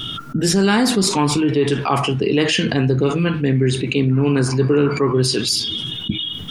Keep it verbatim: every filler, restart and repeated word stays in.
This alliance was consolidated after the election and the government members became known as Liberal Progressives.